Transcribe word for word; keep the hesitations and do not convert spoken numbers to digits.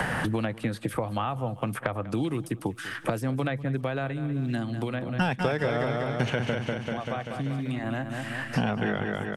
Os bonequinhos que formavam quando ficava duro, tipo, faziam um bonequinho de bailarina, um bonequinho. Ah, que legal. Uma vaquinha, né? Ah, legal, legal.